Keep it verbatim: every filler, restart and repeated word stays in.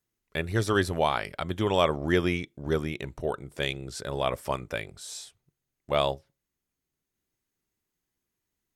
And here's the reason why. I've been doing a lot of really, really important things and a lot of fun things. Well,